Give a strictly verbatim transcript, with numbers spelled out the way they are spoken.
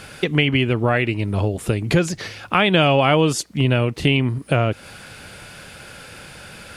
it may be the writing in the whole thing. Because I know I was, you know, team... Uh,